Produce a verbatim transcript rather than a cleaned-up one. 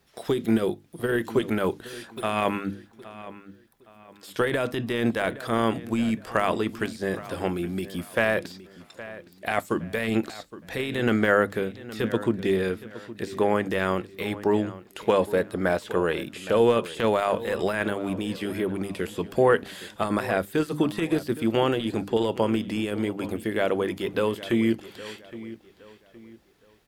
quick note, very quick note. Um, um, straight out the den dot com, we proudly present the homie Mickey Fats, Alfred Banks, Paid in America, Typical Div. It's going down April twelfth at the Masquerade. Show up, show out. Atlanta, we need you here. We need your support. Um, I have physical tickets. If you want it, you can pull up on me, D M me. We can figure out a way to get those to you.